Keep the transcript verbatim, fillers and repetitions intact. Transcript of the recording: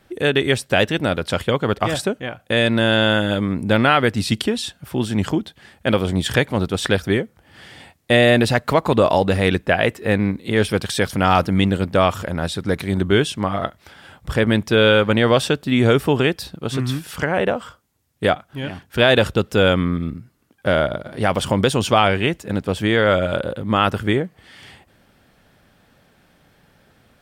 Uh, de eerste tijdrit, nou dat zag je ook, hij werd achtste. Ja, ja. En uh, daarna werd hij ziekjes, voelde zich niet goed. En dat was niet zo gek, want het was slecht weer. En dus hij kwakkelde al de hele tijd. En eerst werd er gezegd van, nou, hij had een mindere dag en hij zat lekker in de bus. Maar op een gegeven moment, uh, wanneer was het, die heuvelrit? Was het mm-hmm. vrijdag? Ja, ja. Vrijdag, dat um, uh, ja, was gewoon best wel een zware rit. En het was weer uh, matig weer.